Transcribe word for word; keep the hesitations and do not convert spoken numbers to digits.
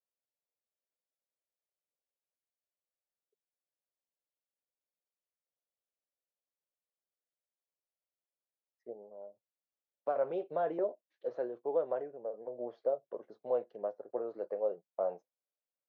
Sí, no. Para mí, Mario es el juego de Mario que más me gusta porque es como el que más recuerdos le tengo de infancia.